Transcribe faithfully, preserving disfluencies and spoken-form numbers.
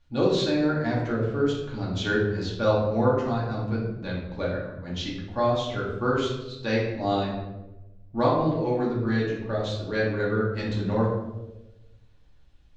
No singer after a first concert has felt more triumphant than Claire when she crossed her first state line, rumbled over the bridge across the Red River into North